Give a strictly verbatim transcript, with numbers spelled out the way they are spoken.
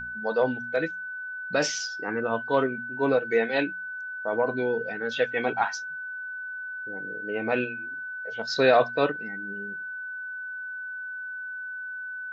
الموضوع مختلف. بس يعني لو هقارن جولر بيامال، فبرضه يعني انا شايف يامال احسن. يعني يامال شخصيه اكتر يعني.